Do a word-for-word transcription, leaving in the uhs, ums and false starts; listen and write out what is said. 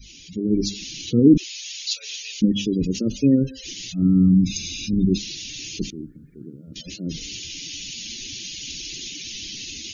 the latest code, so I just need to make sure that it's up there. Um, let me just quickly configure that. I have